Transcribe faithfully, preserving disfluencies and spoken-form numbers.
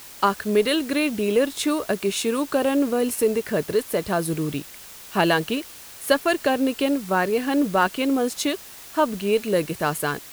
اکھ middle grade dealer چھُ أکِس شروٗع کرن وٲلۍ سٕنٛدِ خٲطرٕ سٮ۪ٹھاہ ضروٗری، حالانٛکہِ سفر کرنہٕ کٮ۪ن واریٛاہَن باقین منٛز چھِ حَب گیئر لٲگِتھ آسان۔